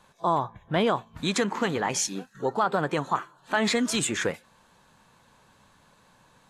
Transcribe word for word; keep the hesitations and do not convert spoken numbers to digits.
哦，没有。一阵困意来袭，我挂断了电话，翻身继续睡。